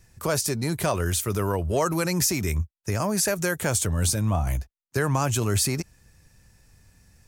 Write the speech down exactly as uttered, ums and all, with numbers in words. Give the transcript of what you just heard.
Quest did new colors for their award-winning seating. They always have their customers in mind. Their modular seating